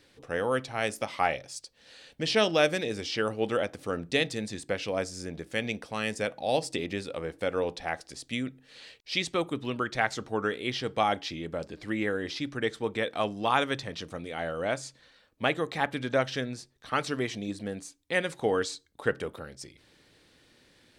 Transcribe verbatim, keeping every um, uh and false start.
Prioritize the highest. Michelle Levin is a shareholder at the firm Dentons, who specializes in defending clients at all stages of a federal tax dispute. She spoke with Bloomberg tax reporter Aisha Bagchi about the three areas she predicts will get a lot of attention from the I R S: micro-captive deductions, conservation easements, and of course, cryptocurrency.